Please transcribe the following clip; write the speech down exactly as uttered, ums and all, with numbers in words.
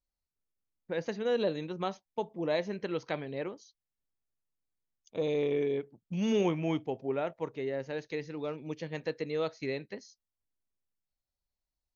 Esta es una de las leyendas más populares entre los camioneros. Eh, muy, muy popular, porque ya sabes que en ese lugar mucha gente ha tenido accidentes.